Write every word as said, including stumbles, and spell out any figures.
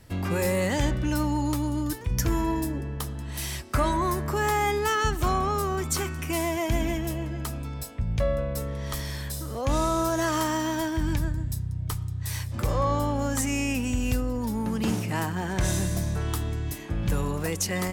Quel Bluetooth con quella voce che vola così unica, dove c'è